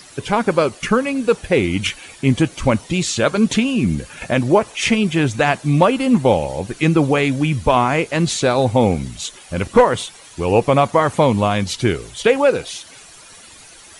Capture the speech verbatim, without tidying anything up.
talk about turning the page into twenty seventeen and what changes that might involve in the way we buy and sell homes. And of course, we'll open up our phone lines too. Stay with us.